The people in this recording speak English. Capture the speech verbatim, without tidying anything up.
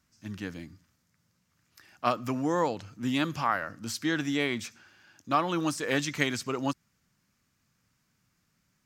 and giving. Uh, the world, the empire, the spirit of the age, not only wants to educate us, but it wants